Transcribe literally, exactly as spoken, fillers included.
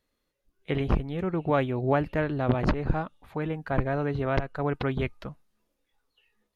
El ingeniero uruguayo Walter Lavalleja fue el encargado de llevar a cabo el proyecto.